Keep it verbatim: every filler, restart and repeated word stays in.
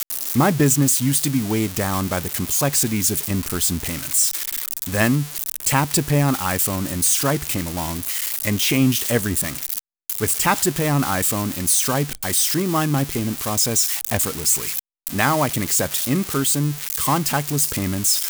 My business used to be weighed down by the complexities of in-person payments. Then, Tap to Pay on iPhone and Stripe came along and changed everything. With Tap to Pay on iPhone and Stripe, I streamlined my payment process effortlessly. Now I can accept in-person, contactless payments